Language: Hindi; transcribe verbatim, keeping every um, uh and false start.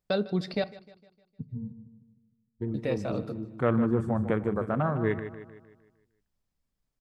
कल पूछ के आप बिल्कुल ऐसा हो तो। बिल्कुल कल मुझे फोन करके बताना, वेट